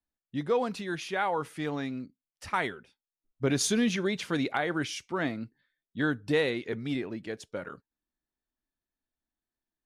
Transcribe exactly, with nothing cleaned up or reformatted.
You go into your shower feeling tired, but as soon as you reach for the Irish Spring, your day immediately gets better.